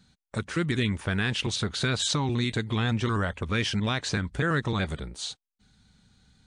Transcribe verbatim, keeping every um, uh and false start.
Attributing financial success solely to glandular activation lacks empirical evidence.